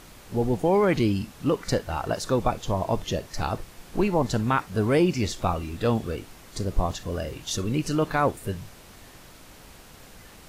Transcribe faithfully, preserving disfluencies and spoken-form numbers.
Well, we've already looked at that. Let's go back to our Object tab. We want to map the radius value, don't we, to the particle age. So we need to look out for